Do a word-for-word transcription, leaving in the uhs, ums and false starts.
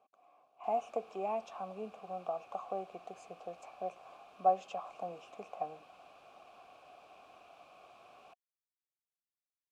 Хайлтад яаж хамгийн түрүүнд олдох вэ гэдэг сэдвээр захирал баяр жавхлан илтгэл тавина.